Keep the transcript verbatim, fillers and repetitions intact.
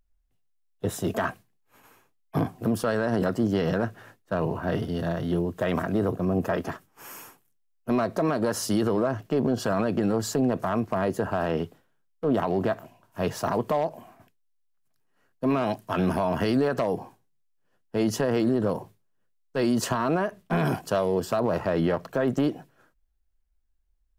嘅時間。咁、嗯、所以咧有啲嘢咧就係誒要計埋呢度咁樣計㗎。咁啊今日嘅市道咧，基本上咧見到升嘅板塊就係都有嘅，係稍多。咁啊銀行喺呢一度，汽車喺呢度，地產咧就稍微係弱雞啲。